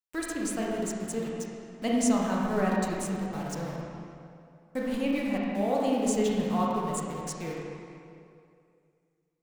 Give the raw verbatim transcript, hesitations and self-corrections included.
First he was slightly disconcerted. Then he saw how her attitude simplified his own. Her behavior had all the indecision and awkwardness of inexperience.